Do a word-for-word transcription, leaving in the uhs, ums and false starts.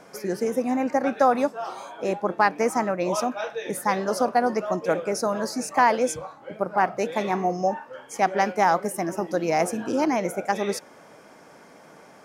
Estudios y diseños en el territorio, eh, por parte de San Lorenzo están los órganos de control que son los fiscales, y por parte de Cañamomo se ha planteado que estén las autoridades indígenas, en este caso los